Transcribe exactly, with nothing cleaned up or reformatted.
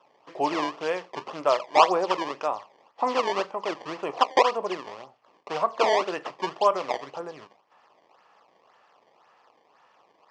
고리용서에 고친다라고 해버리니까 환경오염 평가의 중요성이 확 떨어져 버리는 거예요. 그 학교들의 집중 포화를 막은 판례입니다.